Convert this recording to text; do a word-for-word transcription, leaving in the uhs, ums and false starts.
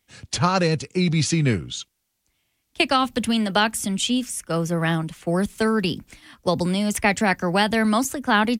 Todd Ent, A B C News. Kickoff between the Bucs and Chiefs goes around four thirty. Global News, Sky Tracker weather, mostly cloudy